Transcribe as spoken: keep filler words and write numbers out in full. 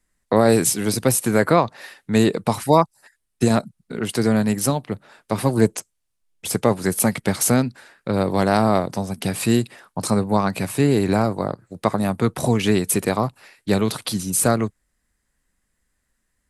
Ouais, je sais pas si t'es d'accord, mais parfois, t'es un- je te donne un exemple. Parfois, vous êtes, je sais pas, vous êtes cinq personnes, euh, voilà, dans un café, en train de boire un café, et là, voilà, vous parlez un peu projet, et cetera. Il y a l'autre qui dit ça, l'autre.